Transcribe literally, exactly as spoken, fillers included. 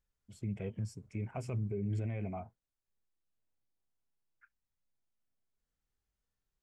خمسين تلاتين ستين حسب الميزانية اللي معاه.